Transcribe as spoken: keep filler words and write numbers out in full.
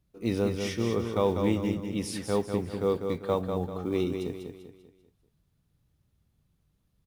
Isn't sure how reading is helping her become more creative.